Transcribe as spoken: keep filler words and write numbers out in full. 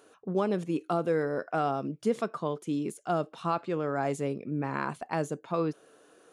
one of the other um, difficulties of popularizing math as opposed